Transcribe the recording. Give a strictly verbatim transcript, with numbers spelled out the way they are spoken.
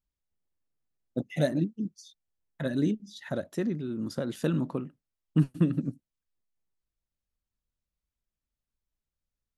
ما تحرقليش، حرقليش، حرقت لي المسا... الفيلم كله.